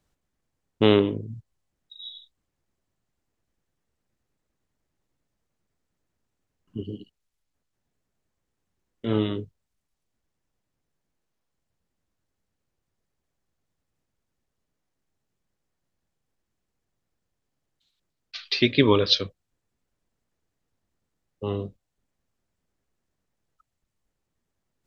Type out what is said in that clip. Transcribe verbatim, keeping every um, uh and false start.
হুম। হুম। হুম। ঠিকই বলেছো। হুম।